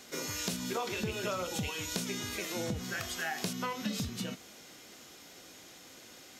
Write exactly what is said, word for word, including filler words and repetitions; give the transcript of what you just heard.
You don't get a bit dirty. Boys, big tickle. That's that. Mum, listen to